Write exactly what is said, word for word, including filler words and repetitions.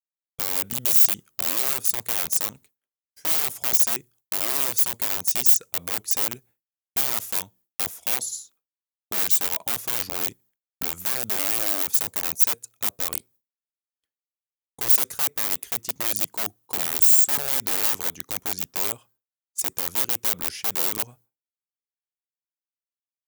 euh, B B C en dix-neuf cent quarante-cinq, puis en français en dix-neuf cent quarante-six à Bruxelles, et enfin en France, où elle sera enfin jouée le vingt-deux mai dix-neuf cent quarante-sept à Paris. Consacrée par les critiques musicaux comme le sommet de l'œuvre du compositeur, c'est un véritable chef-d'œuvre